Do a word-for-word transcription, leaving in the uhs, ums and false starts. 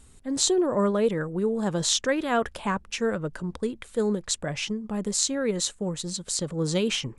And sooner or later we will have a straight-out capture of a complete film expression by the serious forces of civilization.